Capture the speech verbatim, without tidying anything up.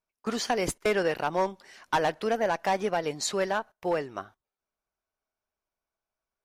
Cruza el estero de Ramón a la altura de la calle Valenzuela Puelma.